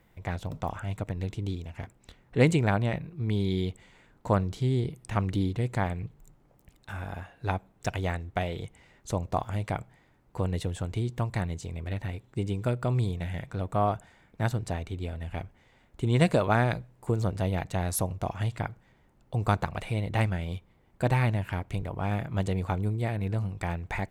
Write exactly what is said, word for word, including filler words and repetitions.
การส่งต่อให้ก็เป็นเรื่องที่ดีนะครับและจริงๆแล้วเนี่ยมีคนที่ทำดีด้วยการรับจักรยานไปส่งต่อให้กับคนในชุมชนที่ต้องการจริงๆในประเทศไทยจริงๆก็ก็มีนะฮะแล้วก็น่าสนใจทีเดียวนะครับทีนี้ถ้าเกิดว่าคุณสนใจอยากจะส่งต่อให้กับองค์กรต่างประเทศเนี่ยได้ไหมก็ได้นะครับเพียงแต่ว่ามันจะมีความยุ่งยากในเรื่องของการแพ็ค